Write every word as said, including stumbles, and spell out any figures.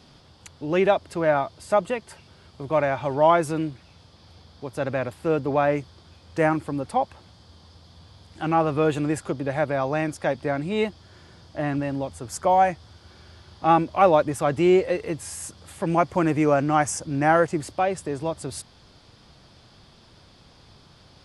lead up to our subject. We've got our horizon, what's that, about a third the way down from the top. Another version of this could be to have our landscape down here and then lots of sky. Um, I like this idea. It's, from my point of view, a nice narrative space. There's lots of